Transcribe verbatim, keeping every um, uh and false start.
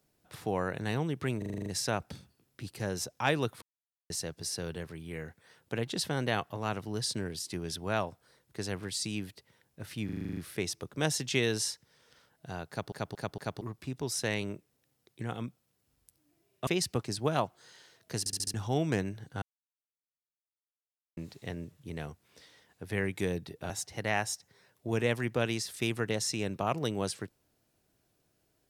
for, and I only bring this up because I look for this episode every year, but I just found out a lot of listeners do as well, because I've received a few Facebook messages, a couple, couple, couple, couple people saying, you know, I'm on Facebook as well, because Homan uh, and, and, you know, a very good uh, had asked what everybody's favorite S C N bottling was for